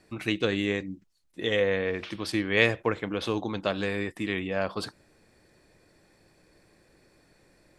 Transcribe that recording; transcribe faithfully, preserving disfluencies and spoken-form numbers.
un rito ahí en, eh, tipo si ves, por ejemplo, esos documentales de destilería de José